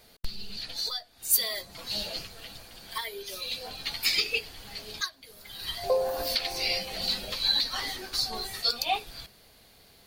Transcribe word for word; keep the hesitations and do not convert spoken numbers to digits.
What's up? How you doing? I'm doing alright.